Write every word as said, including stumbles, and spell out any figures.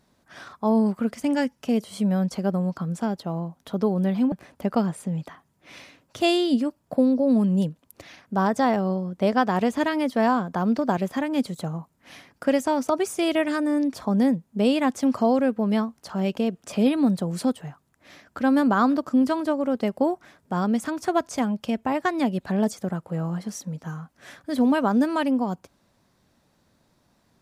어우, 그렇게 생각해 주시면 제가 너무 감사하죠. 저도 오늘 행복될 것 같습니다. 케이 육공공오 님, 맞아요. 내가 나를 사랑해줘야 남도 나를 사랑해주죠. 그래서 서비스 일을 하는 저는 매일 아침 거울을 보며 저에게 제일 먼저 웃어줘요. 그러면 마음도 긍정적으로 되고 마음에 상처받지 않게 빨간 약이 발라지더라고요 하셨습니다. 근데 정말 맞는 말인 것 같아요.